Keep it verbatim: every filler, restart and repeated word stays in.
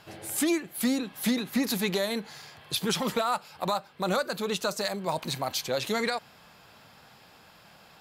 viel, viel, viel, viel zu viel Gain. Ist mir schon klar, aber man hört natürlich, dass der Amp überhaupt nicht matscht. Ja, ich gehe mal wieder.